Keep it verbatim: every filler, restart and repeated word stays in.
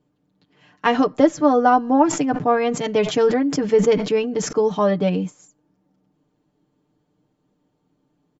I hope this will allow more Singaporeans and their children to visit during the school holidays.